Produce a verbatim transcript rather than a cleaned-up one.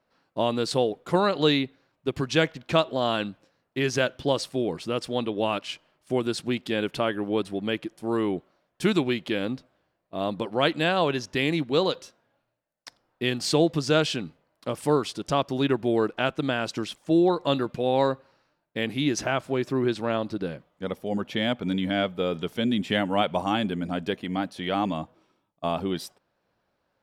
on this hole. Currently, the projected cut line is at plus four, so that's one to watch for this weekend if Tiger Woods will make it through to the weekend. Um, but right now, it is Danny Willett in sole possession of first atop the leaderboard at the Masters, four under par, and he is halfway through his round today. Got a former champ, and then you have the defending champ right behind him in Hideki Matsuyama, uh, who is